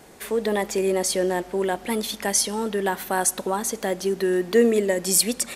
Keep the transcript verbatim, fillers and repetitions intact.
D'un atelier national pour la planification de la phase trois, c'est-à-dire de deux mille dix-huit